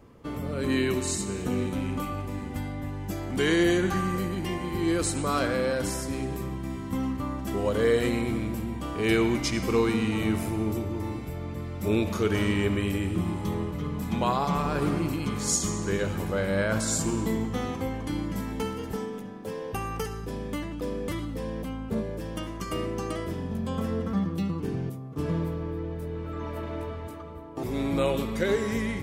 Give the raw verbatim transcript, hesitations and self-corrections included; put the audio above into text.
Eu sei, nele esmaece, porém eu te proívo um crime mais perverso. Não queira